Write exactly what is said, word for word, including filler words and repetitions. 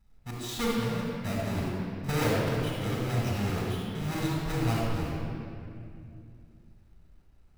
It's certain that the narratives of engineers is unlikely.